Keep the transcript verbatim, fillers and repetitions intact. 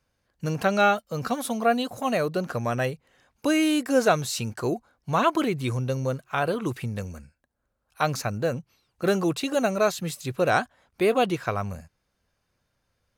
नोंथाङा ओंखाम संग्रानि खनायाव दोनखोमानाय बै गोजाम सिंकखौ माबोरै दिहुनदोंमोन आरो लुफिनदोंमोन? आं सान्दों रोंग'थि गोनां राजमिस्त्रीफोरा बेबादि खालामो!